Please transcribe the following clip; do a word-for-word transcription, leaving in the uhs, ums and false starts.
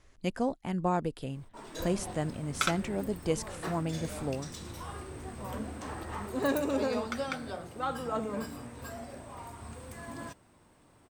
Nickel and Barbicane placed them in the center of the disc forming the floor.